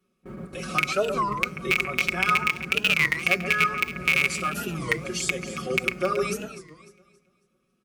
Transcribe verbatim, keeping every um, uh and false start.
They hunch over, they crunch down, they put their head down, and they start feeling like they're sick. They hold their bellies.